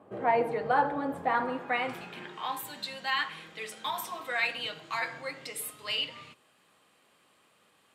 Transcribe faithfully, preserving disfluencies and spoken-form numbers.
Surprise your loved ones, family, friends. You can also do that. There's also a variety of artwork displayed.